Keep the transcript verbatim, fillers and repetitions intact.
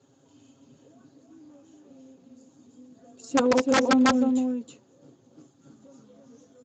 Всеволод Казанович.